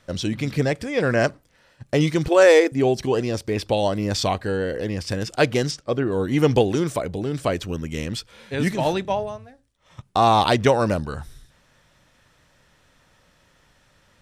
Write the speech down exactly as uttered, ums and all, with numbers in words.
So you can connect to the internet and you can play the old school N E S baseball, N E S soccer, N E S tennis against other, or even balloon fight. Balloon fights win the games. Is you can, volleyball on there? Uh, I don't remember.